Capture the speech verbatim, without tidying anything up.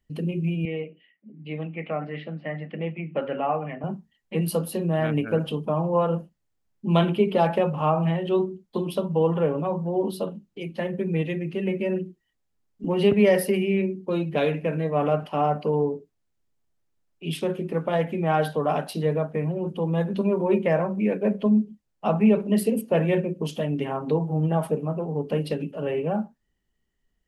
जितनी भी ये जीवन के ट्रांजिशंस हैं, जितने भी बदलाव हैं ना, इन सब से मैं हम्म निकल हम्म चुका हूँ। और मन के क्या क्या भाव हैं जो तुम सब बोल रहे हो ना, वो सब एक टाइम पे मेरे भी थे, लेकिन मुझे भी ऐसे ही कोई गाइड करने वाला था। तो ईश्वर की कृपा है कि मैं आज थोड़ा अच्छी जगह पे हूँ। तो मैं भी तुम्हें वही कह रहा हूँ कि अगर तुम अभी अपने सिर्फ करियर पे कुछ टाइम ध्यान दो, घूमना फिरना तो होता ही चल रहेगा।